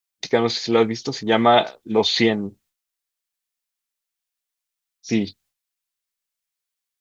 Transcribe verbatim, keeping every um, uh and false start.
No sé si lo has visto, se llama Los cien. Sí,